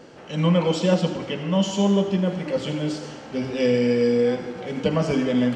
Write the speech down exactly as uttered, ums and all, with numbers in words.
en un negociazo, porque no solo tiene aplicaciones de, eh, en temas de nivel